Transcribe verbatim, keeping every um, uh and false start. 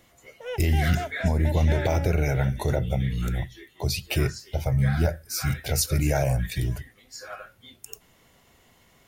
Egli morì quando Pater era ancora bambino, cosicché la famiglia si trasferì a Enfield.